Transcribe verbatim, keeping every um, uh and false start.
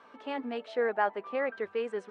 You can't make sure about the character phases